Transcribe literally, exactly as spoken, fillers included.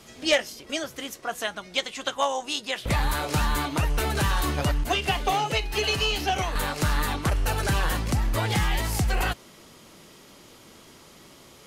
версии. Минус тридцать процентов. Где-то что такого увидишь. Мы готовы к телевизору.